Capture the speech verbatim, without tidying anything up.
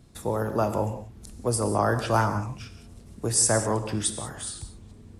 floor level was a large lounge with several juice bars.